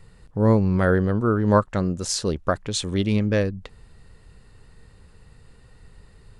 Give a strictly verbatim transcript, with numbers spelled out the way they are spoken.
Rome, I remember, remarked on the silly practice of reading in bed.